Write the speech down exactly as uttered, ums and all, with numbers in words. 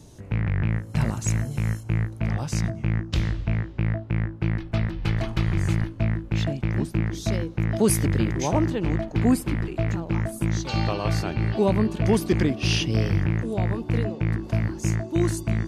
Talasanie. Talasanje. Pusti priču. U ovom trenutku. Pusti priču. Talasanje. U ovom trenutku. Pusti priču. U ovom trenutku. Pusti